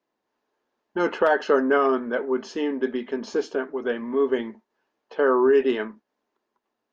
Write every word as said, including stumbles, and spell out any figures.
No tracks are known that would seem to be consistent with a moving pteridium.